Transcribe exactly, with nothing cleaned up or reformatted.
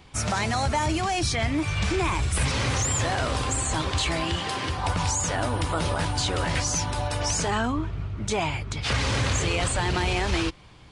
Final evaluation next. So sultry, so voluptuous, so dead. C S I Miami.